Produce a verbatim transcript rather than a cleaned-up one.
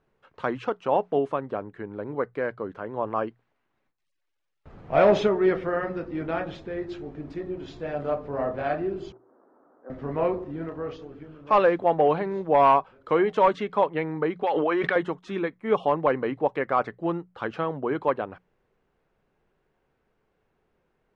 提出咗部分人權領域嘅具體案例。I also reaffirm that the United States will continue to stand up for our values and promote the universal human rights. 哈里國務卿話，佢再次確認美國會繼續致力於捍衛美國嘅價值觀，提倡每一個人